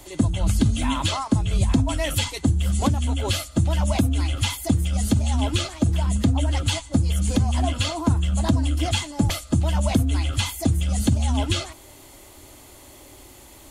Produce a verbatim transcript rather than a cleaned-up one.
Yeah, mama mia, I wanna take it, wanna focus, wanna west line, sexy as hell, oh my god, I wanna get with this girl, I don't know her, but I wanna get with her, wanna west line, sexy as hell, oh my